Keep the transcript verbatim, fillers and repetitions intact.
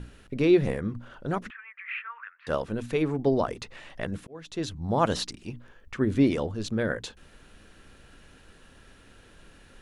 It gave him an opportunity to show himself in a favorable light and forced his modesty to reveal his merit.